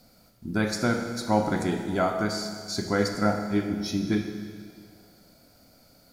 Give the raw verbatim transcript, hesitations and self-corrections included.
Dexter scopre che Yates sequestra e uccide